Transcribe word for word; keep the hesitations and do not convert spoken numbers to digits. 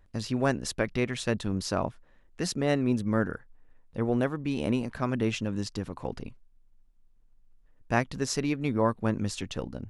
As he went, the spectator said to himself, "This man means murder. There will never be any accommodation of this difficulty." Back to the city of New York went Mister Tilden.